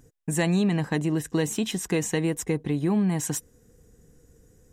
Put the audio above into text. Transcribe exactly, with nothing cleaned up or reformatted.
За ними находилась классическая советская приёмная со